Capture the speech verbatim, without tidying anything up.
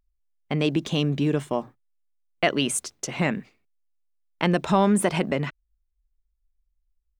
and they became beautiful, at least to him. And the poems that had been